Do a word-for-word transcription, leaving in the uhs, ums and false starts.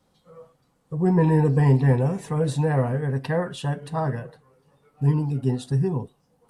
A woman in a bandana throws an arrow at a carrot shaped target leaning against a hill.